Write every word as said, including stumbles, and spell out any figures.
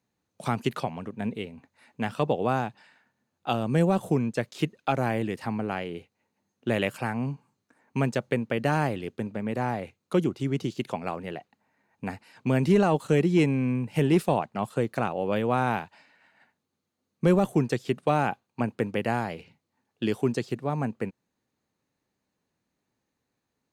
ความคิดของมนุษย์นั่นเองนะเขาบอกว่าเอ่อไม่ว่าคุณจะคิดอะไรหรือทำอะไรหลายๆครั้งมันจะเป็นไปได้หรือเป็นไปไม่ได้ก็อยู่ที่วิธีคิดของเราเนี่ยแหละนะเหมือนที่เราเคยได้ยินเฮนรี่ฟอร์ดเนาะเคยกล่าวเอาไว้ว่าไม่ว่าคุณจะคิดว่ามันเป็นไปได้หรือคุณจะคิดว่ามันเป็น